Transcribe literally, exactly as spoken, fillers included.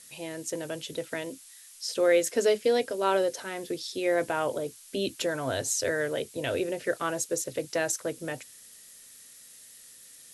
hands in a bunch of different stories because I feel like a lot of the times we hear about like beat journalists or like, you know, even if you're on a specific desk like Metro